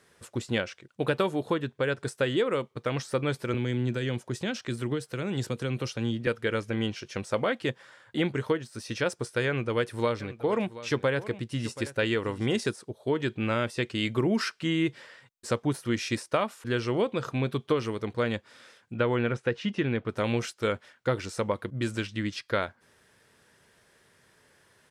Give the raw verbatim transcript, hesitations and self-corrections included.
вкусняшки. У котов уходит порядка сто евро, потому что, с одной стороны, мы им не даем вкусняшки, с другой стороны, несмотря на то, что они едят гораздо меньше, чем собаки, им приходится сейчас постоянно давать влажный корм. Влажный Еще порядка пятьдесят-сто евро в месяц уходит на всякие игрушки, сопутствующий стафф для животных. Мы тут тоже в этом плане довольно расточительны, потому что как же собака без дождевичка?